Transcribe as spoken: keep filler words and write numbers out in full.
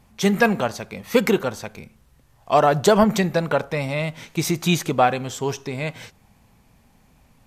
چنتن کر سکیں، فکر کر سکیں. اور جب ہم چنتن کرتے ہیں، کسی چیز کے بارے میں سوچتے ہیں،